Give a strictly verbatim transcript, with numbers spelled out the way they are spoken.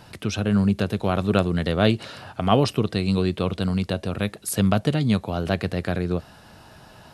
Iktusaren unitateko arduradun ere bai, hamabost urte egingo ditu aurten unitate horrek, zenbaterainoko aldaketa ekarri du?